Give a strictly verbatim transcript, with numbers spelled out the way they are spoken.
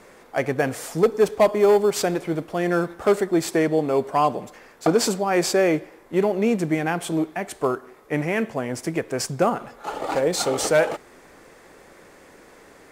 I could then flip this puppy over, send it through the planer, perfectly stable, no problems. So this is why I say you don't need to be an absolute expert in hand planes to get this done. Okay, so set.